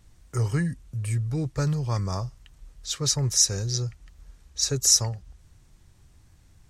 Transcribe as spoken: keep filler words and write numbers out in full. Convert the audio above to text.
Rue du Beau Panorama, soixante-seize, sept cents